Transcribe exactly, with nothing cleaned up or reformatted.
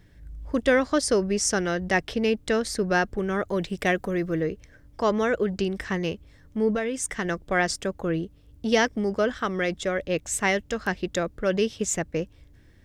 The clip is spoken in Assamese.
সোতৰ শ চৌবিছ চনত দাক্ষিণাত্য সুবা পুনৰ অধিকাৰ কৰিবলৈ কমৰ উদ্দিন খানে মুবাৰিজ খানক পৰাস্ত কৰি ইয়াক মোগল সাম্ৰাজ্যৰ এক স্বায়ত্তশাসিত প্ৰদেশ হিচাপে